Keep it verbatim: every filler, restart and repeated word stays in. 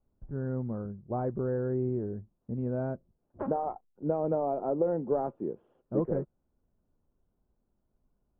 room or library or any of that? No, no, no. I, I learned Gracias. Okay.